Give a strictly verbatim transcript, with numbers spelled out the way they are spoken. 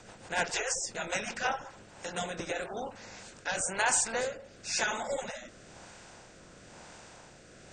نرجس یا ملیکا نام دیگر او از نسل شمعونه.